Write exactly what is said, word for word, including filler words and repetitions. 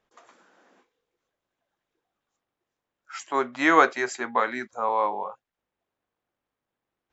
что делать если болит голова